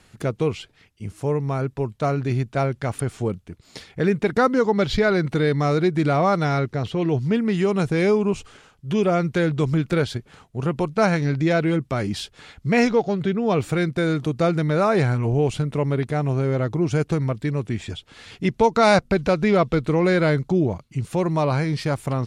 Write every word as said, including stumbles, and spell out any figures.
catorce, informa el portal digital Café Fuerte. El intercambio comercial entre Madrid y La Habana alcanzó los mil millones de euros durante el dos mil trece, un reportaje en el diario El País. México continúa al frente del total de medallas en los Juegos Centroamericanos de Veracruz, esto en Martín Noticias. Y poca expectativa petrolera en Cuba, informa la agencia francesa